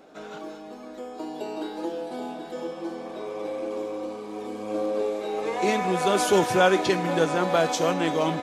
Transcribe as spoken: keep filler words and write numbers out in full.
این روزا سفره رو که میندازن بچه ها نگاه